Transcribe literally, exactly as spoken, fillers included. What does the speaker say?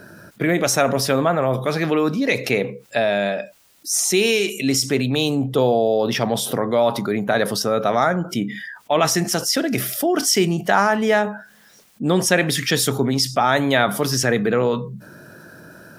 Prima di passare alla prossima domanda, una cosa che volevo dire è che eh, se l'esperimento, diciamo, ostrogotico in Italia fosse andato avanti, ho la sensazione che forse in Italia non sarebbe successo come in Spagna, forse sarebbero